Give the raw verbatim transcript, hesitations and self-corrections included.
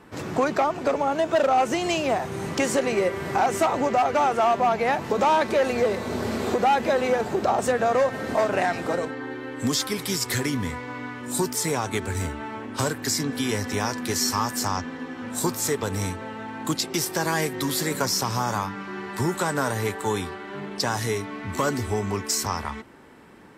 कोई काम करवाने पर राजी नहीं है, किस लिए? ऐसा खुदा का अजाब आ गया। खुदा के लिए खुदा के लिए खुदा से डरो और रहम करो। मुश्किल की इस घड़ी में खुद से आगे बढ़ें, हर किस्म की एहतियात के साथ साथ खुद से बने कुछ इस तरह एक दूसरे का सहारा, भूखा ना रहे कोई, चाहे बंद हो मुल्क सारा।